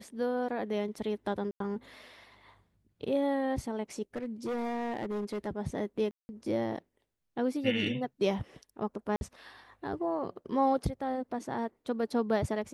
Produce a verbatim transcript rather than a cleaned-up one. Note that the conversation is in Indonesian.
Glassdoor, ada yang cerita tentang ya seleksi kerja, ada yang cerita pas saat dia kerja. Aku sih jadi Hmm. inget ya waktu pas aku mau cerita pas saat coba-coba seleksi